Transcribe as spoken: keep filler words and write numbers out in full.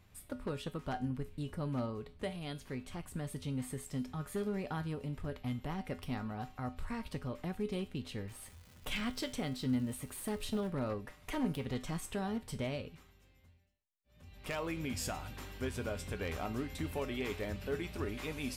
It's the push of a button with Eco Mode. The hands-free text messaging assistant, auxiliary audio input, and backup camera are practical everyday features. Catch attention in this exceptional Rogue. Come and give it a test drive today. Kelly Nissan. Visit us today on Route two forty-eight and thirty-three in East